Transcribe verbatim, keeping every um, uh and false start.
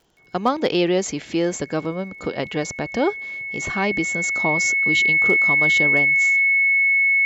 among the areas he feels the government could address better is high business costs which include commercial rents